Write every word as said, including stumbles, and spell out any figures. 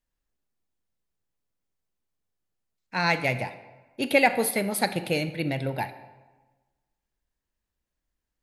Ah, ya, ya. Y que le apostemos a que quede en primer lugar.